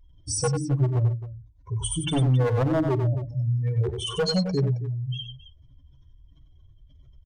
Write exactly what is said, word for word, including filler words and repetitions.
Salut, c'est Coco. Pour soutenir vraiment un numéro soixante et onze.